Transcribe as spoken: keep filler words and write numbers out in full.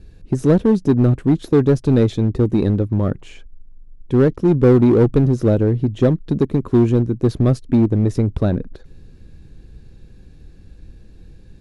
His letters did not reach their destination till the end of March. Directly Bodhi opened his letter, he jumped to the conclusion that this must be the missing planet.